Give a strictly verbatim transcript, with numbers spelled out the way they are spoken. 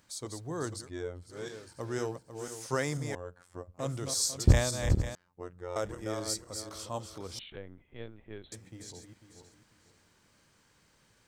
So the words give a real framework for understanding what God is accomplishing in His people.